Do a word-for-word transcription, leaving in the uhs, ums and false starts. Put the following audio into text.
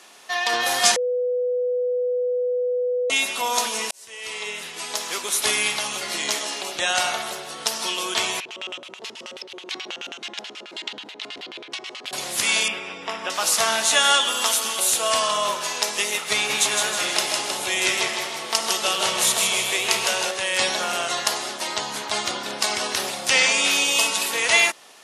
Eu gostei do teu olhar colorido. Vi da passagem a luz do sol. De repente andei ver toda a luz que vem da terra.